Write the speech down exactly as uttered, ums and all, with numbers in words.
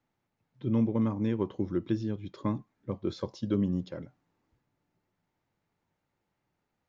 De nombreux Marnais retrouvent le plaisir du train lors de sorties dominicales.